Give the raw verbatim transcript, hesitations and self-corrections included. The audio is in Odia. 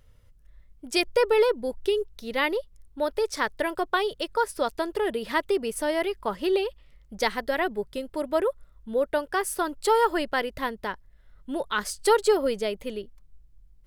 ଯେତେବେଳେ ବୁକିଂ କିରାଣୀ ମୋତେ ଛାତ୍ରଙ୍କ ପାଇଁ ଏକ ସ୍ୱତନ୍ତ୍ର ରିହାତି ବିଷୟରେ କହିଲେ, ଯାହାଦ୍ଵାରା ବୁକିଂ ପୂର୍ବରୁ ମୋ ଟଙ୍କା ସଞ୍ଚୟ ହୋଇପାରିଥାନ୍ତା, ମୁଁ ଆଶ୍ଚର୍ଯ୍ୟ ହୋଇଯାଇଥିଲି।